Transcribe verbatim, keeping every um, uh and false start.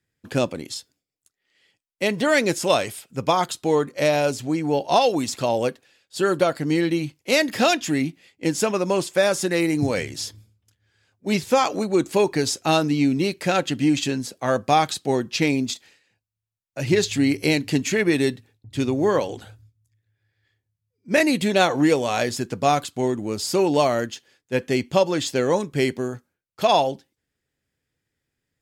companies. And during its life, the box board, as we will always call it, served our community and country in some of the most fascinating ways. We thought we would focus on the unique contributions our box board changed a history and contributed to the world. Many do not realize that the box board was so large that they published their own paper called